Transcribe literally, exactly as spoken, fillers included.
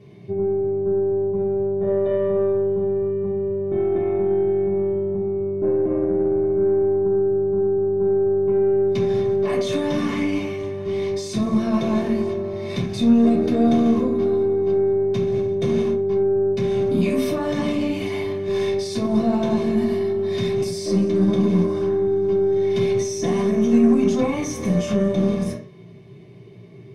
Sadly, we dress the truth.